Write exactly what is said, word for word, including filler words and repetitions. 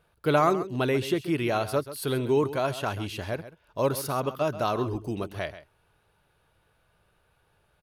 کلانگ Malaysia کی ریاست Selangor کا شاہی شہر اور سابقہ دار الحکومت ہے۔